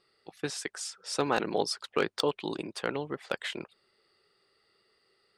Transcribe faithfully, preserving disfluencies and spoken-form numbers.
of physics, some animals exploit total internal reflection.